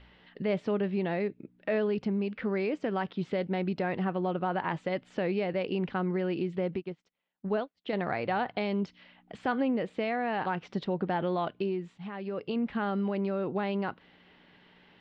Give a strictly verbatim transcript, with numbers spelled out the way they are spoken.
they're sort of, you know, early to mid-career. So like you said, maybe don't have a lot of other assets. So yeah, their income really is their biggest wealth generator. And something that Sarah likes to talk about a lot is how your income, when you're weighing up